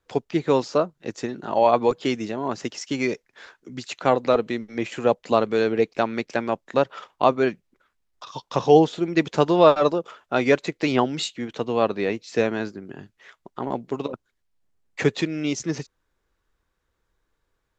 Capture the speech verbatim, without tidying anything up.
Topkek olsa etinin, o abi okey diyeceğim ama sekiz keki bir çıkardılar, bir meşhur yaptılar, böyle bir reklam meklam yaptılar. Abi böyle ka- kakaolusunun bir de bir tadı vardı. Ha, gerçekten yanmış gibi bir tadı vardı ya. Hiç sevmezdim yani. Ama burada kötünün iyisini seç.